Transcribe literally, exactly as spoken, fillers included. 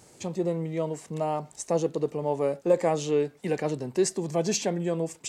pięćdziesiąt jeden milionów na staże podyplomowe lekarzy i lekarzy dentystów, dwadzieścia milionów